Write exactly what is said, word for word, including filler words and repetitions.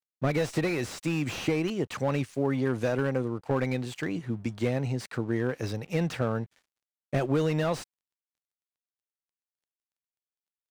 My guest today is Steve Shady, a twenty-four-year veteran of the recording industry who began his career as an intern at Willie Nelson.